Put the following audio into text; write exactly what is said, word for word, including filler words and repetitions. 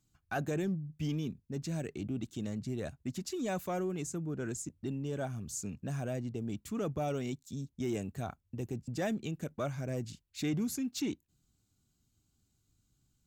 a garin Benin na jihar Edo da ke Najeriya. Rikicin ya faro ne saboda rasit ɗin naira hamsin na haraji da mai tura baron ya ƙi ya yanka daga jami'in karɓar haraji. Shaidu sun ce